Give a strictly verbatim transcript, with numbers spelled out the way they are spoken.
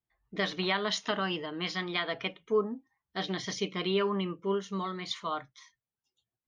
Desviar l'asteroide més enllà d'aquest punt es necessitaria un impuls molt més fort.